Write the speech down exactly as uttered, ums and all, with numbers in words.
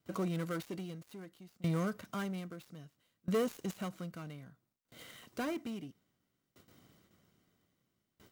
University in Syracuse, New York. I'm Amber Smith. This is HealthLink on Air. Diabetes